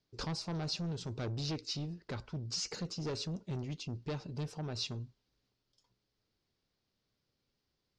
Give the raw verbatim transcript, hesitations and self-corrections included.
Ces transformations ne sont pas bijectives car toute discrétisation induit une perte d'information.